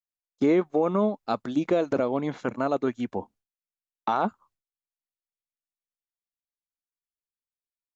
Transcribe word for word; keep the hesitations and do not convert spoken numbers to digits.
¿Qué bono aplica el dragón infernal a tu equipo? A.